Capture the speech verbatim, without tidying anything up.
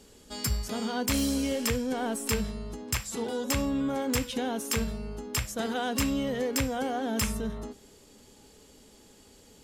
Sarhadin yeli astı, soğuğumdan kastı. Sarhadin yeli astı.